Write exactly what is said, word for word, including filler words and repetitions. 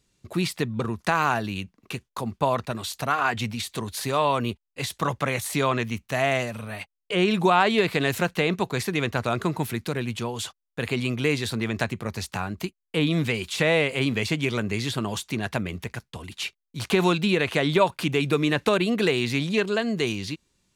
conquiste brutali che comportano stragi, distruzioni, espropriazione di terre. E il guaio è che nel frattempo questo è diventato anche un conflitto religioso, perché gli inglesi sono diventati protestanti e invece, e invece gli irlandesi sono ostinatamente cattolici. Il che vuol dire che agli occhi dei dominatori inglesi gli irlandesi